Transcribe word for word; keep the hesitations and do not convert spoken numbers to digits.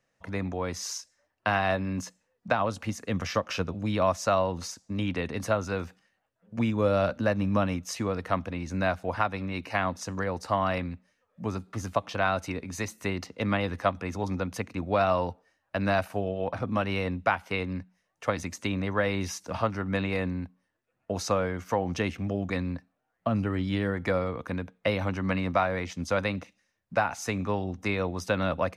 invoice. And that was a piece of infrastructure that we ourselves needed in terms of we were lending money to other companies, and therefore having the accounts in real time was a piece of functionality that existed in many of the companies. It wasn't done particularly well, and therefore I put money in back in twenty sixteen. They raised one hundred million or so from J P Morgan under a year ago, a kind of eight hundred million valuation. So I think that single deal was done at like